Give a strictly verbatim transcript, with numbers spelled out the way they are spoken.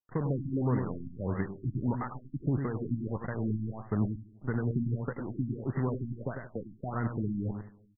From the money, so it's also more famous than anything else. It's well respected, financially.